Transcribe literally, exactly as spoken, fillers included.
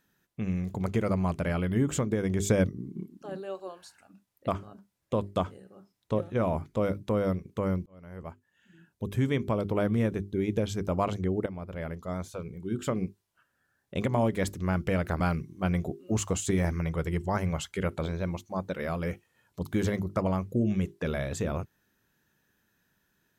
mm, kun mä kirjoitan materiaalia, niin yksi on tietenkin se... Tai Leo Holmström. Ta, totta. To, joo, toi, toi, on, toi on toinen hyvä. Mm. Mutta hyvin paljon tulee mietittyä itse sitä, varsinkin uuden materiaalin kanssa. Niin kuin yksi on, enkä mä oikeasti, mä en pelkää, mä en, mä en niin kuin usko siihen, että mä niin kuin jotenkin vahingossa kirjoittaisin semmoista materiaalia, mutta kyllä se niin kuin tavallaan kummittelee siellä.